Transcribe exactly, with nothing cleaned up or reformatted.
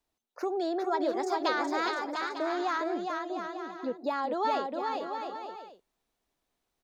พรุ่งนี้มันวันหยุดราชการนะดูยังหยุดยาวด้วย